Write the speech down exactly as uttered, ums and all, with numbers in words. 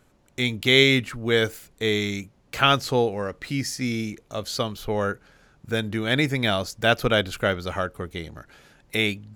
engage with a console or a P C of some sort than do anything else, that's what I describe as a hardcore gamer. A